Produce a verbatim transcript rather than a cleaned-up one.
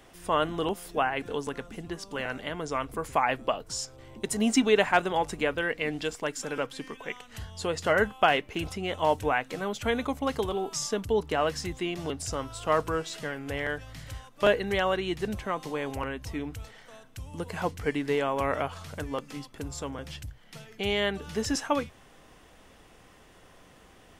fun little flag that was like a pin display on Amazon for five bucks. It's an easy way to have them all together and just like set it up super quick. So I started by painting it all black, and I was trying to go for like a little simple galaxy theme with some starbursts here and there, but in reality it didn't turn out the way I wanted it to. Look at how pretty they all are. Ugh, I love these pins so much. And this is how it